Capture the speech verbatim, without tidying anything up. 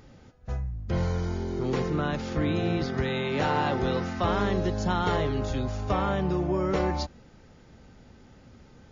With my freeze ray I will find the time to find the words